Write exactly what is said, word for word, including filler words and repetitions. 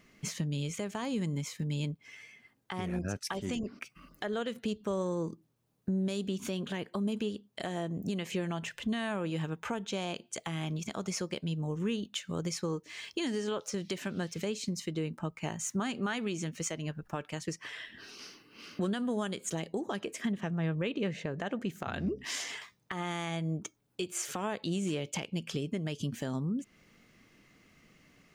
this for me? Is there value in this for me? And and yeah, I think a lot of people maybe think like, oh, maybe, um, you know, if you're an entrepreneur or you have a project and you think, oh, this will get me more reach, or this will, you know, there's lots of different motivations for doing podcasts. My, my reason for setting up a podcast was, well, number one, it's like, oh, I get to kind of have my own radio show. That'll be fun. And it's far easier technically than making films.